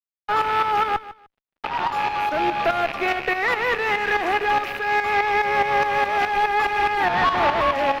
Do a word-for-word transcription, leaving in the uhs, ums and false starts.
संता के डेरे रह रहा से